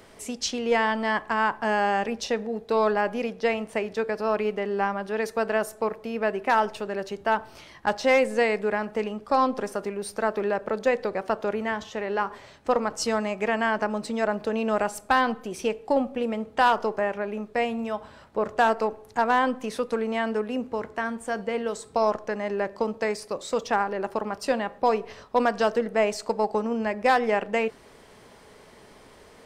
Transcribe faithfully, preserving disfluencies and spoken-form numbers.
Siciliana ha eh, ricevuto la dirigenza e i giocatori della maggiore squadra sportiva di calcio della città acese. Durante l'incontro è stato illustrato il progetto che ha fatto rinascere la formazione granata. Monsignor Antonino Raspanti si è complimentato per l'impegno portato avanti, sottolineando l'importanza dello sport nel contesto sociale. La formazione ha poi omaggiato il vescovo con un gagliardetto.